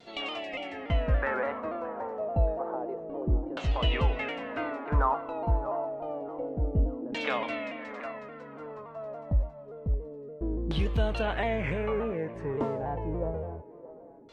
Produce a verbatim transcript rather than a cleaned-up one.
Baby, my heart is only just for you. You know. Let's go. You thought I hated it.